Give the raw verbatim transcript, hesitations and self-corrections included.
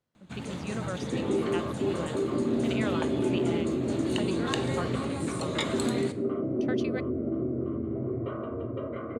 Because universities have the U N and airlines the A, and the Earth Department is sponsored. Churchy